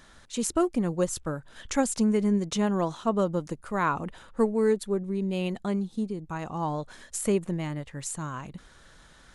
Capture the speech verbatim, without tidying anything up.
She spoke in a whisper, trusting that in the general hubbub of the crowd her words would remain unheeded by all, save the man at her side.